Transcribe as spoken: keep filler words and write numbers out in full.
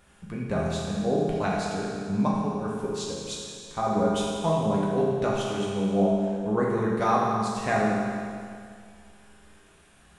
When dust and old plaster muffled her footsteps, cobwebs hung like old dusters on the wall, or regular goblins tattering